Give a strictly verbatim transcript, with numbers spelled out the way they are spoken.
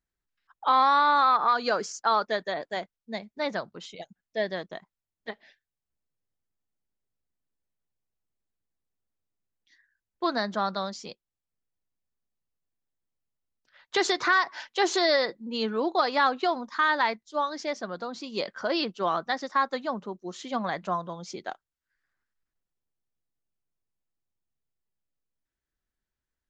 哦哦，有哦，对对对，那那种不需要。对对对对，不能装东西。就是它，就是你如果要用它来装些什么东西也可以装，但是它的用途不是用来装东西的。